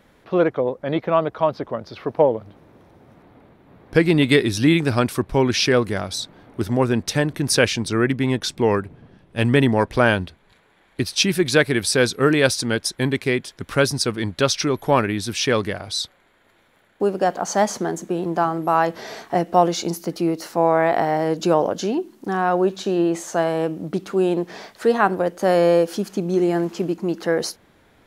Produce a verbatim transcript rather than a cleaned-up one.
political and economic consequences for Poland. PGNiG is leading the hunt for Polish shale gas, with more than ten concessions already being explored and many more planned. Its chief executive says early estimates indicate the presence of industrial quantities of shale gas. We've got assessments being done by a Polish Institute for uh, Geology, uh, which is uh, between three hundred fifty billion cubic meters